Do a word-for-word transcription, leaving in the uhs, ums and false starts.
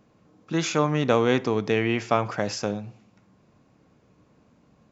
please show me the way to Dairy Farm Crescent